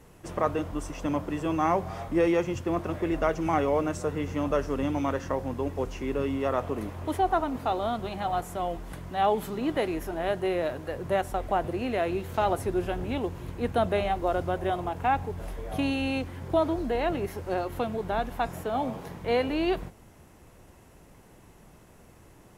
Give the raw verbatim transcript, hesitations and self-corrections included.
para dentro do sistema prisional, e aí a gente tem uma tranquilidade maior nessa região da Jurema, Marechal Rondon, Potira e Araturim. O senhor estava me falando em relação, né, aos líderes, né, de, de, dessa quadrilha, e fala-se do Jamilo e também agora do Adriano Macaco, que quando um deles uh, foi mudar de facção, ele